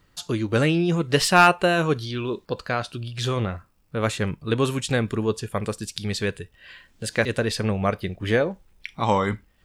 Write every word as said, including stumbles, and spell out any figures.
u jubilejního desátého dílu podcastu Geekzona ve vašem libozvučném průvodci fantastickými světy. Dneska je tady se mnou Martin Kužel. Ahoj.